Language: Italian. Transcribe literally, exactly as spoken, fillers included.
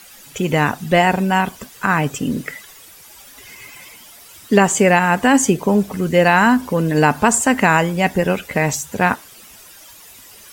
diretti da Bernhard Haitink. La serata si concluderà con la passacaglia per orchestra